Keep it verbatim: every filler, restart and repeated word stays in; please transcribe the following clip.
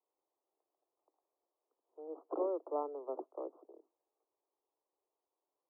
не строю планы восточный.